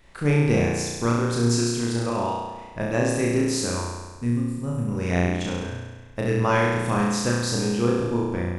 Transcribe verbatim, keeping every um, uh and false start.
Crane danced, brothers and sisters and all, and as they did so, they looked lovingly at each other, and admired the fine steps and enjoyed the whooping.